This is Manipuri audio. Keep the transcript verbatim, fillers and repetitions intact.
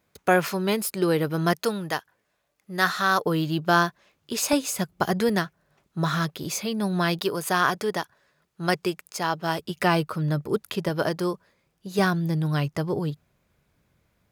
ꯄꯔꯐꯣꯃꯦꯟꯁ ꯂꯣꯏꯔꯕ ꯃꯇꯨꯡꯗ ꯅꯍꯥ ꯑꯣꯏꯔꯤꯕ ꯏꯁꯩ ꯁꯛꯄ ꯑꯗꯨꯅ ꯃꯍꯥꯛꯀꯤ ꯏꯁꯩ ꯅꯣꯡꯃꯥꯏꯒꯤ ꯑꯣꯖꯥ ꯑꯗꯨꯗ ꯃꯇꯤꯛ ꯆꯥꯕ ꯏꯀꯥꯏ ꯈꯨꯝꯅꯕ ꯎꯠꯈꯤꯗꯕ ꯑꯗꯨ ꯌꯥꯝꯅ ꯅꯨꯡꯉꯥꯏꯇꯕ ꯑꯣꯏꯈꯤ ꯫